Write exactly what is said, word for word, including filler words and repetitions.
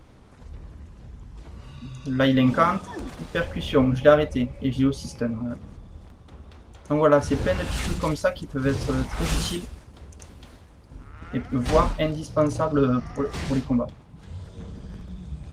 Là, il a une quarante percussion, je l'ai arrêté. Et j'ai aussi stun. Voilà. Donc voilà, c'est plein de petits trucs comme ça qui peuvent être très utiles. Et voire indispensables pour, pour les combats.